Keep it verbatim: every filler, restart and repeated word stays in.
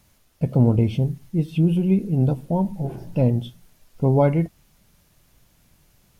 Accommodation is usually in the form of tents provided